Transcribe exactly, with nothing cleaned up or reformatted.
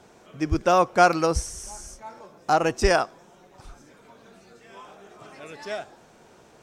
Diputado Carlos Arrechea. Arrechea.